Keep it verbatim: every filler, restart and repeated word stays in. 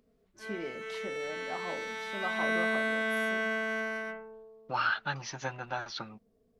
去吃，然后吃了好多好多次。哇，那你是真的那种